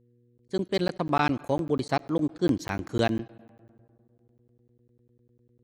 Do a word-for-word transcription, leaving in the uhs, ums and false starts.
ซึ่งเป็นรัฐบาลของบริษัทลงทุนสร้างเขื่อน